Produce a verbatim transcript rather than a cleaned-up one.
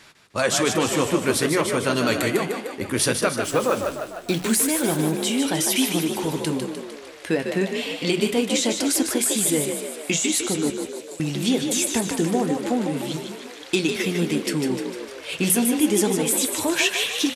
Ouais, souhaitons surtout que le Seigneur soit un homme accueillant et que sa table soit bonne. Ils poussèrent leur monture à suivre le cours d'eau. Peu à peu, les détails du château se précisaient, jusqu'au moment où ils virent distinctement le pont-levis et les créneaux des tours. Ils en étaient désormais si proches qu'ils